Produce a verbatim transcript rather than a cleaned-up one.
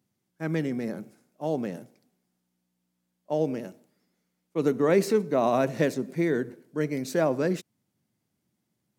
How many men? All men. All men. For the grace of God has appeared, bringing salvation